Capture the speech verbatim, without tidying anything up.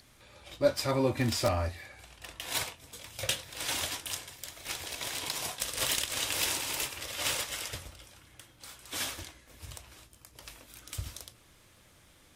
Let's have a look inside.